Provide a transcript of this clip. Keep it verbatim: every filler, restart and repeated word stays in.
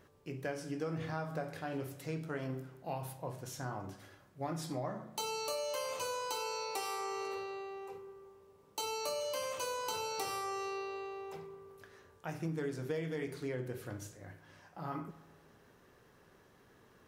It does, you don't have that kind of tapering off of the sound. Once more. I think there is a very, very clear difference there. Um,